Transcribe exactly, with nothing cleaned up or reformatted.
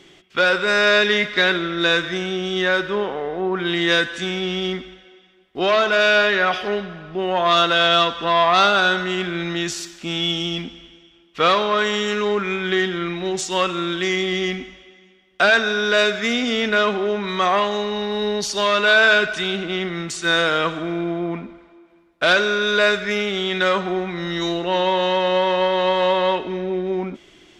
فذلك الذي يدع اليتيم ولا يحض على طعام المسكين فويل للمصلين الذين هم عن صلاتهم ساهون الذين هم يراءون